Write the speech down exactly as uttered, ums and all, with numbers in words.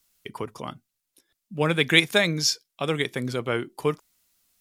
Code Clan. One of the great things, other great things about Code